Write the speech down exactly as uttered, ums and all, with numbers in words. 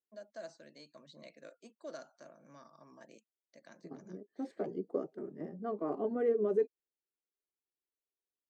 だったらそれでいいかもしんないけど、いっこだったら、まあ、あんまりって感じかな。まあね、確かにいっこだったらね、なんかあんまり混ぜ